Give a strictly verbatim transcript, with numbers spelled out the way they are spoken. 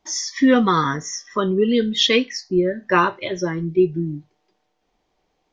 Als Fürmaß von William Shakespeare gab er sein Debüt.